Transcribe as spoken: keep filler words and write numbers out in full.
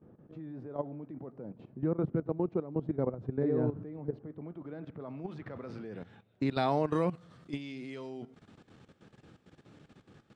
te dizer algo muito importante. Yo respeto mucho la música brasileña. Eu tenho um respeito muito grande pela música brasileira. Y la honro. Y eu